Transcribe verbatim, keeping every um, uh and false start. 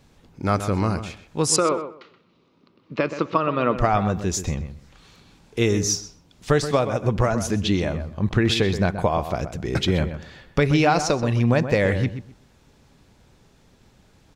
Not so much. Well, so that's the fundamental problem with this team is, first of all, that LeBron's the G M. I'm pretty sure he's not qualified to be a G M. But he also, when he went there, he